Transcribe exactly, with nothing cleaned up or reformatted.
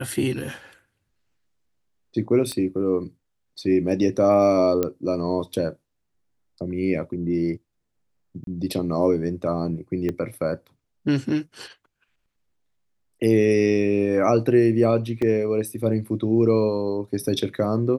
alla fine. Sì, quello sì, quello sì, media età la nostra, cioè la mia, quindi diciannove venti anni, quindi è perfetto. Mhm. E altri viaggi che vorresti fare in futuro, che stai cercando?